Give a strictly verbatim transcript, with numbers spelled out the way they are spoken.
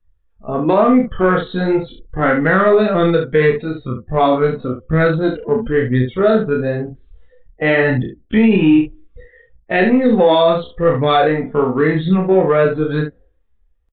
among persons primarily on the basis of province of present or previous residence, and B, any laws providing for reasonable residence